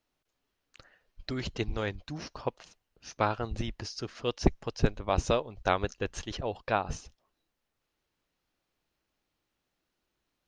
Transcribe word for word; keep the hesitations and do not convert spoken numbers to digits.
Durch den neuen Duschkopf sparen Sie bis zu vierzig Prozent Wasser und damit letztlich auch Gas.